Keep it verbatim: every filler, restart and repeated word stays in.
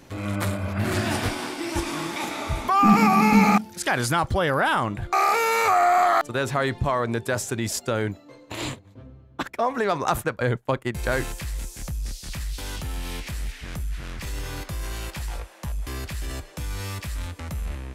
This guy does not play around. So there's Harry Potter and the Destiny Stone. I can't believe I'm laughing at my own fucking joke.